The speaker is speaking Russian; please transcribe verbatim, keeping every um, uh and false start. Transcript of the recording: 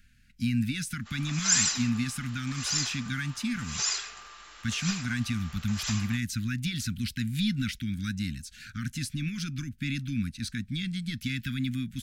И инвестор понимает, и инвестор в данном случае гарантирован. Почему гарантирован? Потому что он является владельцем, потому что видно, что он владелец. Артист не может вдруг передумать и сказать, нет, нет, нет, я этого не выпускаю.